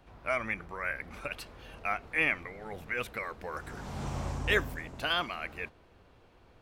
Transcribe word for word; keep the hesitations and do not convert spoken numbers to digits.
I don't mean to brag, but I am the world's best car parker. Every time I get